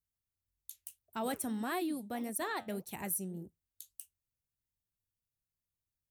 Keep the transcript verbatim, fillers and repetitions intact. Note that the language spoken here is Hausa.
A watan Mayu bana za a ɗauki azumi.